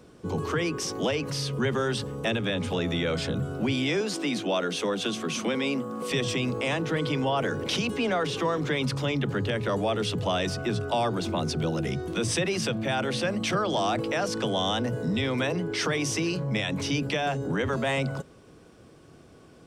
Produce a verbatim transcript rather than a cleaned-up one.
Creeks, lakes, rivers, and eventually the ocean. We use these water sources for swimming, fishing, and drinking water. Keeping our storm drains clean to protect our water supplies is our responsibility. The cities of Patterson, Turlock, Escalon, Newman, Tracy, Manteca, Riverbank,